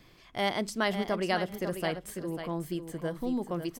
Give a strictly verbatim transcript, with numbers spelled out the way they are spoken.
Uh, antes de mais, muito obrigada por ter aceito o convite da Rumo, o convite